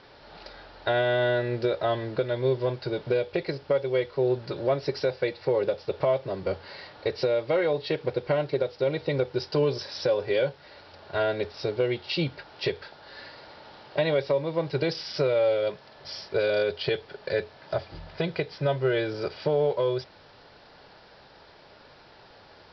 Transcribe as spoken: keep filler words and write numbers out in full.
And I'm gonna move on to the, the pick is, by the way, called one six F eight four, that's the part number. It's a very old chip, but apparently that's the only thing that the stores sell here, and it's a very cheap chip. Anyway, so I'll move on to this uh, uh, chip. It, I think its number is four oh